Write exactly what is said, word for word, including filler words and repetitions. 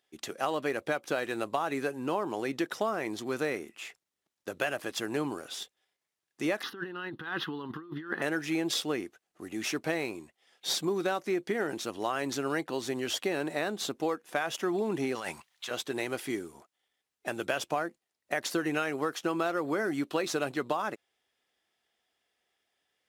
to elevate a peptide in the body that normally declines with age. The benefits are numerous. The X thirty-nine patch will improve your energy and sleep, reduce your pain, smooth out the appearance of lines and wrinkles in your skin, and support faster wound healing, just to name a few. And the best part? X thirty-nine works no matter where you place it on your body.